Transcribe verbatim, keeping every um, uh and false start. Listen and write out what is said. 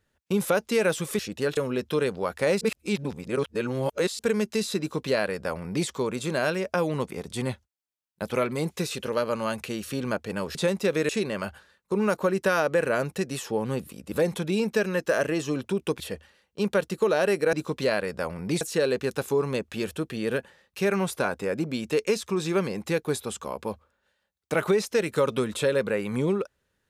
Infatti era sufficiente a un lettore V H S il video del nuovo S permettesse di copiare da un disco originale a uno vergine. Naturalmente si trovavano anche i film appena usciti a avere cinema, con una qualità aberrante di suono e video. L'avvento di Internet ha reso il tutto piacevole, in particolare grado di copiare da un disco grazie alle piattaforme peer-to-peer che erano state adibite esclusivamente a questo scopo. Tra queste ricordo il celebre eMule,